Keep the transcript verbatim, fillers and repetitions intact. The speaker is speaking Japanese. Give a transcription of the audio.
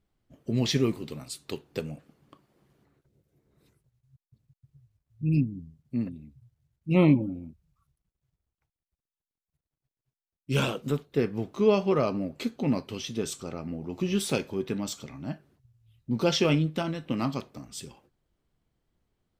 面白いことなんです、とっても。うん。うん。うん。いや、だって僕はほらもう結構な年ですから、もうろくじゅっさい超えてますからね。昔はインターネットなかったんですよ。